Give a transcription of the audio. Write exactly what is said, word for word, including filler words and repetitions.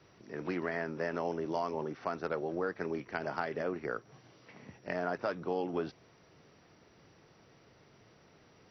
and we ran then only long-only funds. I thought, well, where can we kind of hide out here? And I thought gold was